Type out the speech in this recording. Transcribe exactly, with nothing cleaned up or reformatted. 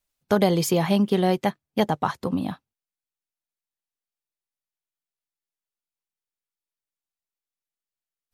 todellisia henkilöitä ja tapahtumia.